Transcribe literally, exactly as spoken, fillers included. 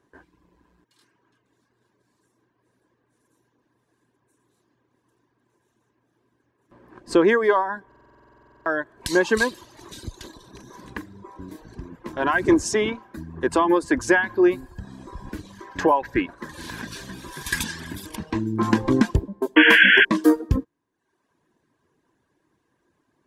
So here we are, our measurement, and I can see it's almost exactly twelve feet.